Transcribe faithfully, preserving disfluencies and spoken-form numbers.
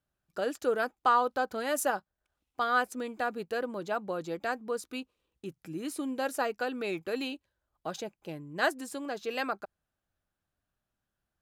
Medical स्टोरांत पावतां थंय आसा, पांच मिण्टां भितर म्हज्या बजेटांत बसपी इतली सुंदर सायकल मेळटली अशें केन्नाच दिसूंक नाशिल्लें म्हाका.